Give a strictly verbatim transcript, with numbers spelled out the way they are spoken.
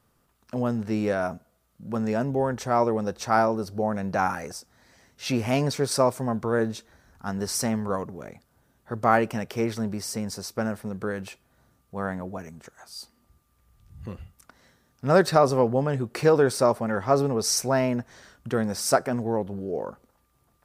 when the uh, when the unborn child or when the child is born and dies, she hangs herself from a bridge on this same roadway. Her body can occasionally be seen suspended from the bridge wearing a wedding dress. Hmm. Another tells of a woman who killed herself when her husband was slain during the Second World War.